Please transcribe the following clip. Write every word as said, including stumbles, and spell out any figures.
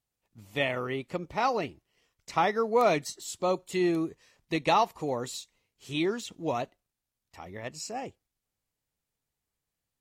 Very compelling. Tiger Woods spoke to the golf course. Here's what Tiger had to say.